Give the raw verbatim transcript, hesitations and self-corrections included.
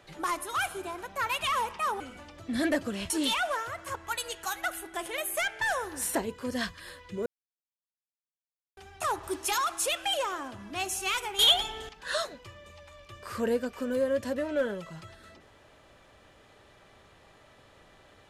まずは秘伝のタレで和えた。なんだこれ。次はたっぷり煮込んだフカヒレスープ。最高だ。もう特徴チンビヤ召し上がり。これがこの世の食べ物なのか。